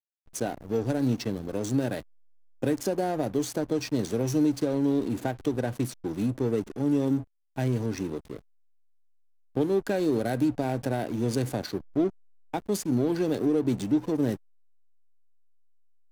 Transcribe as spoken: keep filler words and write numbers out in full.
sa v ohraničenom rozmere predsa dáva dostatočne zrozumiteľnú i faktografickú výpoveď o ňom a jeho živote. Ponúkajú rady pátra Jozefa Šupku, ako si môžeme urobiť duchovné